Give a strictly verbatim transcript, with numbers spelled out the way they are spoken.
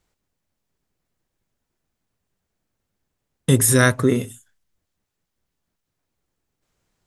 Exactly.